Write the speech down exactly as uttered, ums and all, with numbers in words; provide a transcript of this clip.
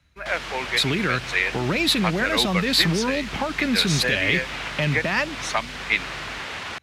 leader, we're raising awareness on this World Parkinson's Day and bad